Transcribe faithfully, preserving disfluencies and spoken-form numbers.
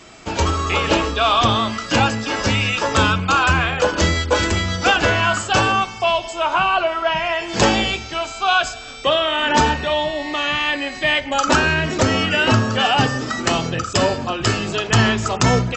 Feeling dumb just to read my mind. But now some folks are holler and make a fuss, but I don't mind. In fact, my mind's made up, 'cause nothing so pleasing as smoking